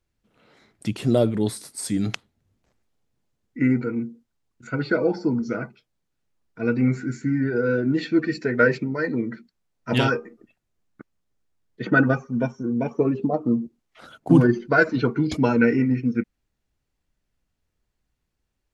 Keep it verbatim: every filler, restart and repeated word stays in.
Die Kinder großzuziehen. Eben. Das habe ich ja auch so gesagt. Allerdings ist sie äh, nicht wirklich der gleichen Meinung. Ja, Aber ich meine, was, was, was soll ich machen? Guck gut. mal, ich weiß nicht, ob du schon mal in einer ähnlichen